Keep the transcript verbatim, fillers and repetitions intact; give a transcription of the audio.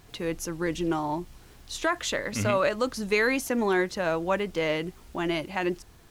to its original structure. Mm-hmm. So it looks very similar to what it did when it had its